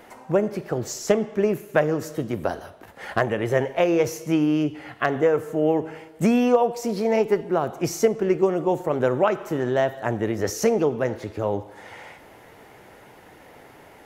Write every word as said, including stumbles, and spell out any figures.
ventricle simply fails to develop, and there is an A S D, and therefore deoxygenated blood is simply going to go from the right to the left, and there is a single ventricle.